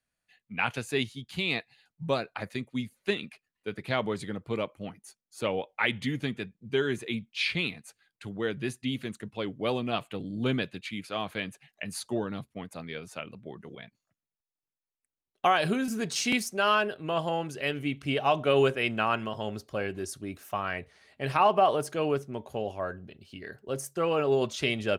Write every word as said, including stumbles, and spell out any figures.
Not to say he can't, but I think we think that the Cowboys are going to put up points. So I do think that there is a chance to where this defense can play well enough to limit the Chiefs offense and score enough points on the other side of the board to win. All right, who's the Chiefs non-Mahomes M V P? I'll go with a non-Mahomes player this week, fine. And how about let's go with Mecole Hardman here. Let's throw in a little change up